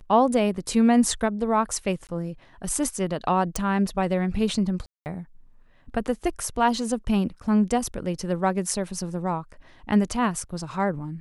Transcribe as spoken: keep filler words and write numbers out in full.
All day the two men scrubbed the rocks faithfully, assisted at odd times by their impatient employer. But the thick splashes of paint clung desperately to the rugged surface of the rock, and the task was a hard one.